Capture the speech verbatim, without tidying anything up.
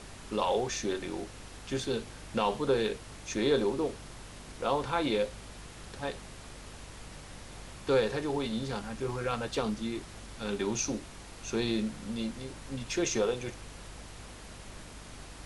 脑血流，就是脑部的血液流动，然后它也，它，对，它就会影响它，就会让它降低呃流速，所以你你你缺血了就